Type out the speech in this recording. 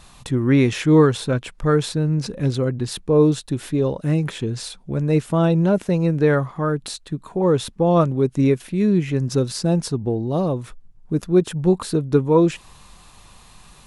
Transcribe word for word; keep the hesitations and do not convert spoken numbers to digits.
to reassure such persons as are disposed to feel anxious when they find nothing in their hearts to correspond with the effusions of sensible love with which books of devotion